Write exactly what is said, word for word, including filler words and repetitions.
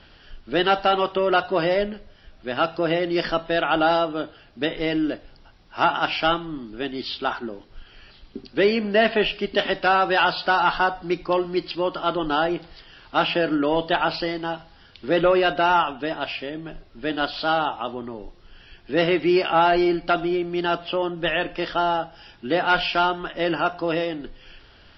ונתן אותו לכהן, והכהן יכפר עליו באל האשם ונסלח לו. ואם נפש כי תחתה ועשתה אחת מכל מצוות אדוני, אשר לא תעשנה, ולא ידע ואשם, ונשא עוונו. והביא איל תמים מן הצאן בערכך לאשם אל הכהן,